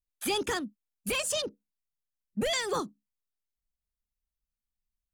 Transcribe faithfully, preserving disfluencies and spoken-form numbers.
全艦前進、ブーンを